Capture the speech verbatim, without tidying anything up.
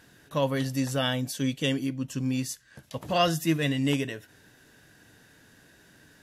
cover is designed so you can be able to mix a positive and a negative.